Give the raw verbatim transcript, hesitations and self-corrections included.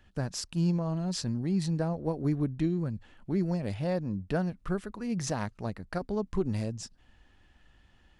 that scheme on us and reasoned out what we would do, and we went ahead and done it perfectly exact like a couple of puddin' heads.